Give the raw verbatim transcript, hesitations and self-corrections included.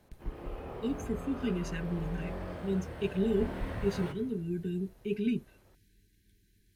Ook vervoegingen zijn belangrijk, want ik loop is een ander woord dan ik liep.